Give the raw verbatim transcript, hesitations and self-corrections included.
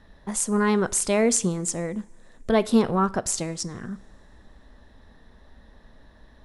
"Yes, when I am upstairs," he answered. "But I can't walk upstairs now."